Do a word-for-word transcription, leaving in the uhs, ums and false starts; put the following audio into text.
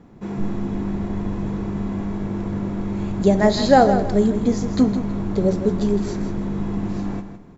я нажала на твою пизду ты возбудился